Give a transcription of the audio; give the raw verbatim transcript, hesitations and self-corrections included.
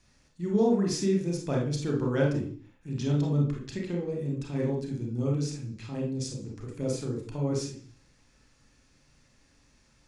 You will receive this by Mister Baretti, a gentleman particularly entitled to the notice and kindness of the professor of poesy.